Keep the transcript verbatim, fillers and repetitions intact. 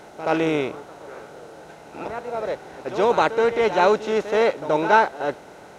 ताली जो बाटोटे जाउची से डंगा